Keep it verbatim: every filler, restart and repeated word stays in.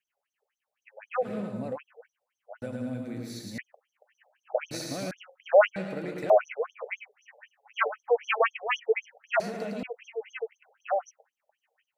Мороз домой бы снег. Весной пролетел.